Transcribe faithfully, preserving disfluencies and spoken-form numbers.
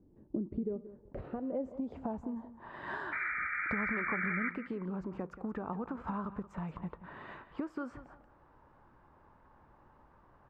Und Peter kann es nicht fassen. Du hast mir ein Kompliment gegeben, du hast mich als guter Autofahrer bezeichnet. Justus,